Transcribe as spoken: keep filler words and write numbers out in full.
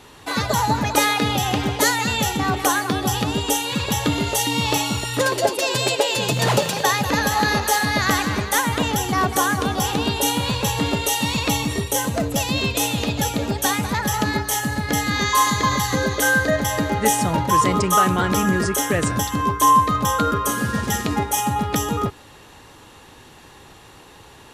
This song presenting by Mandi Music present.